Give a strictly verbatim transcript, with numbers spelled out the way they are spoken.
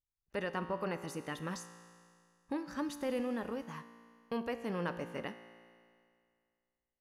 Pero tampoco necesitas más. Un hámster en una rueda, un pez en una pecera.